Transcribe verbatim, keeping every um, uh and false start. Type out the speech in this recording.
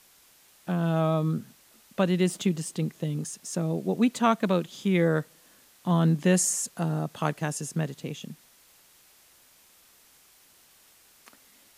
um, but it is two distinct things. So what we talk about here on this uh, podcast is meditation.